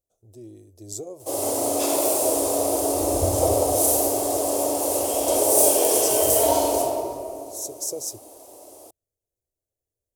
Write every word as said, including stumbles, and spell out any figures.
des, des œuvres. C'est, ça, c'est